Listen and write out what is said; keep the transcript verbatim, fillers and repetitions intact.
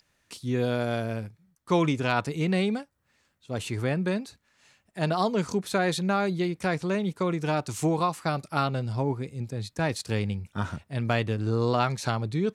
je koolhydraten innemen, zoals je gewend bent. En de andere groep zei ze, nou, je, je krijgt alleen je koolhydraten voorafgaand aan een hoge intensiteitstraining. Aha. En bij de langzame duur,